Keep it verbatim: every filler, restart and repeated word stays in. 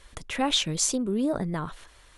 The treasure seemed real enough.